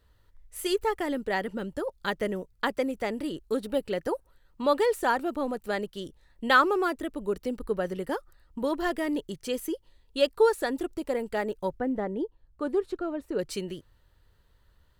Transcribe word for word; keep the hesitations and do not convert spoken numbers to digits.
శీతాకాలం ప్రారంభంతో, అతను, అతని తండ్రి ఉజ్బెక్లతో, మొఘల్ సార్వభౌమత్వానికి నామమాత్రపు గుర్తింపుకు బదులుగా భూభాగాన్ని ఇచ్చేసి, ఎక్కువ సంతృప్తికరం కాని ఒప్పందాన్ని కుదుర్చుకోవలసి వచ్చింది.